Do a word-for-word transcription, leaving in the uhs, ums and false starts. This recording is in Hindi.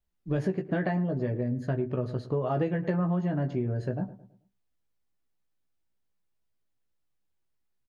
वैसे कितना टाइम लग जाएगा इन सारी प्रोसेस को? आधे घंटे में हो जाना चाहिए वैसे ना।